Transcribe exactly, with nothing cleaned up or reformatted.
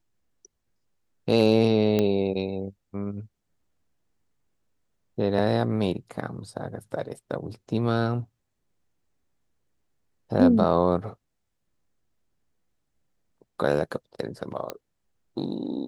Eh, mm, Era de América. Vamos a gastar esta última. Mm, Salvador. ¿Cuál es la capital de El Salvador?